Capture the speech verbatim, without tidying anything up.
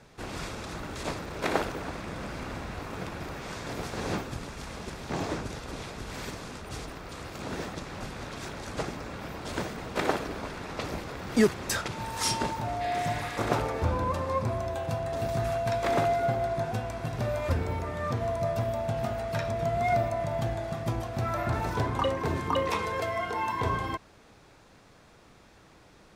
よっと。